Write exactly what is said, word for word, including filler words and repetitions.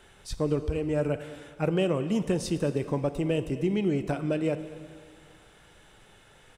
Secondo il premier armeno l'intensità dei combattimenti è diminuita, ma li ha